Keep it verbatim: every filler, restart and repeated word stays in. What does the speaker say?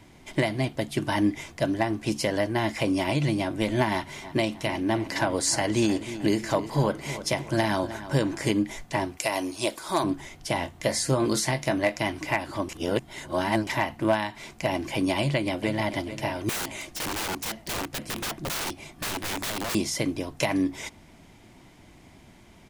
และในปัจจุบันกำลังพิจารณาขยายระยะเวลาในการนำข้าวสาลีหรือข้าวโพดจากลาวเพิ่มขึ้นตามการเรียกร้องจากกระทรวงอุตสาหกรรมและการค้าของเยอะว่าอันคาดว่าการขยายระยะเวลาดังกล่าวนี้จะจัดปฏิบัติในเช่นเดียวกัน